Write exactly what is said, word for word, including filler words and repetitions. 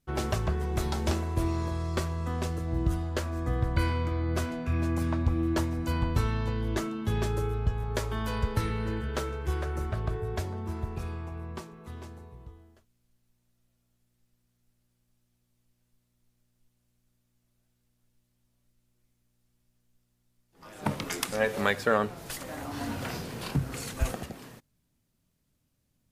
All right, the mics are on.